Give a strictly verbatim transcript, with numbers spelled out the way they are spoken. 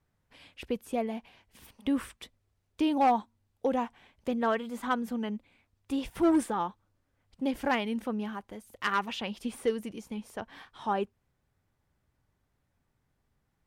spezielle Duftdinger. Oder wenn Leute das haben, so einen Diffuser. Eine Freundin von mir hat das. Ah, wahrscheinlich die Susi, die ist nicht so. Heute